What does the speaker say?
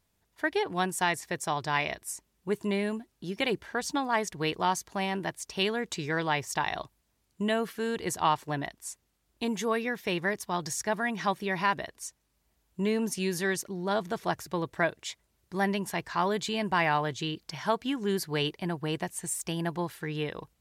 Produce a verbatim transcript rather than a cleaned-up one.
Forget one-size-fits-all diets. With Noom, you get a personalized weight loss plan that's tailored to your lifestyle. No food is off-limits. Enjoy your favorites while discovering healthier habits. Noom's users love the flexible approach, blending psychology and biology to help you lose weight in a way that's sustainable for you.